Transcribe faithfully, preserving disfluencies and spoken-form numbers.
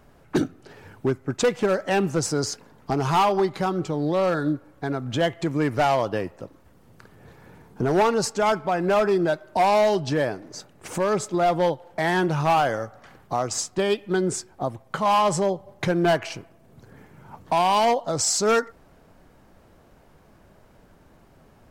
with particular emphasis on how we come to learn and objectively validate them. And I want to start by noting that all gens, first level and higher, are statements of causal connection. All assert